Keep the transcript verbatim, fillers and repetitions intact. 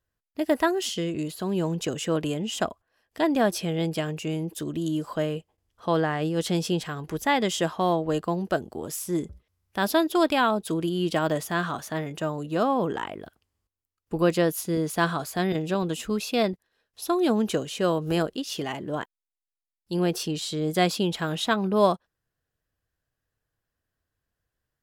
那个当时与松永久秀联手干掉前任将军足利义辉，后来又趁信长不在的时候围攻本国寺，打算做掉足利义昭的三好三人众又来了。不过这次三好三人众的出现，松永久秀没有一起来乱，因为其实在信长上洛